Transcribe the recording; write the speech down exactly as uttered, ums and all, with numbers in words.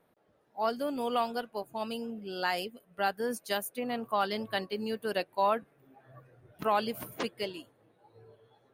Although no longer performing live, brothers Justin and Colin continue to record prolifically.